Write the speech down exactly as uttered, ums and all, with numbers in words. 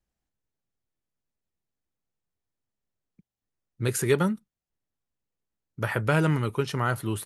ميكس جبن. بحبها لما ما يكونش معايا فلوس.